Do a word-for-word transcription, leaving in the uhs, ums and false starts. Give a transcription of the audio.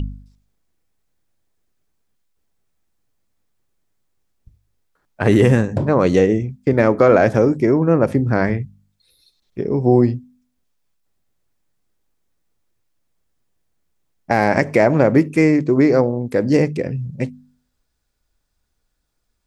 À vậy à, nếu mà vậy khi nào coi lại thử, kiểu nó là phim hài, kiểu vui. À ác cảm là biết, cái tôi biết ông cảm giác ác cảm. Ác,